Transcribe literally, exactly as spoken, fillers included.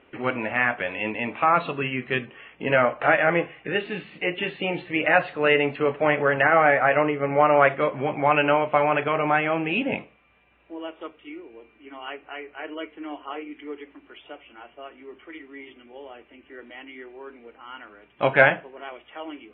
it wouldn't happen. And, and possibly you could, you know, I, I mean, this is, it just seems to be escalating to a point where now I, I don't even want to, like, go, want to know if I want to go to my own meeting. Well, that's up to you. You know, I, I, I'd like to know how you drew a different perception. I thought you were pretty reasonable. I think you're a man of your word and would honor it. Okay. But what I was telling you,